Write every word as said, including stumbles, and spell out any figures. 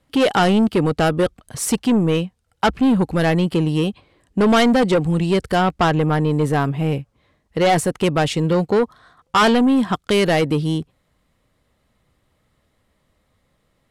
کے آئین کے مطابق سکم میں اپنی حکمرانی کے لیے نمائندہ جمہوریت کا پارلیمانی نظام ہے۔ ریاست کے باشندوں کو عالمی حق رائے دہی